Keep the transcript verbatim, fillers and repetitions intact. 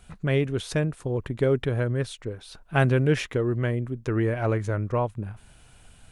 maid was sent for to go to her mistress, and Anushka remained with Daria Alexandrovna.